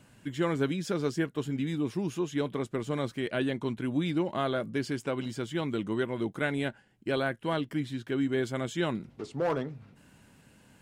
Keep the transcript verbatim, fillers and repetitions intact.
restricciones de visas a ciertos individuos rusos y a otras personas que hayan contribuido a la desestabilización del gobierno de Ucrania y a la actual crisis que vive esa nación. This morning,